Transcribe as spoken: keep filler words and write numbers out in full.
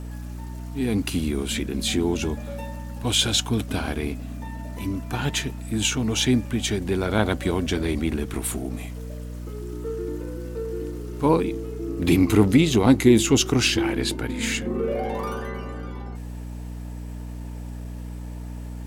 e anch'io, silenzioso, possa ascoltare in pace il suono semplice della rara pioggia dai mille profumi. Poi, d'improvviso, anche il suo scrosciare sparisce.